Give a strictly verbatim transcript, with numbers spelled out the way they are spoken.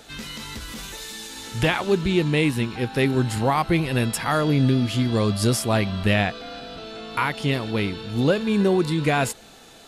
That would be amazing if they were dropping an entirely new hero just like that. I can't wait. Let me know what you guys